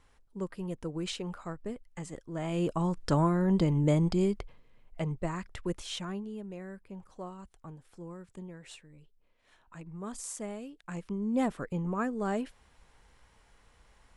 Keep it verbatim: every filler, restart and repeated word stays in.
looking at the wishing carpet as it lay all darned and mended and backed with shiny American cloth on the floor of the nursery. I must say I've never in my life